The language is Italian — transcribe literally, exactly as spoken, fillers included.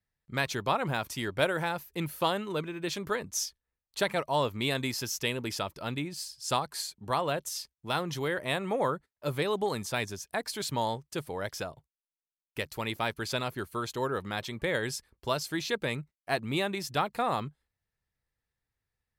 Match your bottom half to your better half in fun, limited edition prints. Check out all of MeUndies sustainably soft undies, socks, bralettes, loungewear, and more, available in sizes extra small to four X L. Get twenty-five percent off your first order of matching pairs, plus free shipping, at MeUndies dot com